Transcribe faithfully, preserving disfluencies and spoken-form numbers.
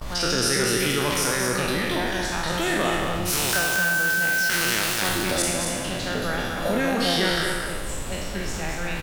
例えば生活でフィードバックされるかというと、例えばこれを飛躍